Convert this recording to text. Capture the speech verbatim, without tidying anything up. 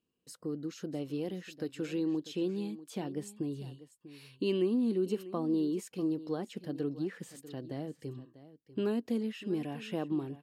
душу до веры, что чужие мучения тягостны ей. И ныне люди вполне искренне плачут о других и сострадают им. Но это лишь мираж и обман.